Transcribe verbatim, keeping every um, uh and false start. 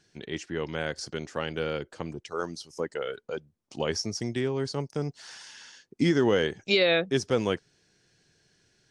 H B O Max have been trying to come to terms with like a, a licensing deal or something. Either way, yeah, it's been like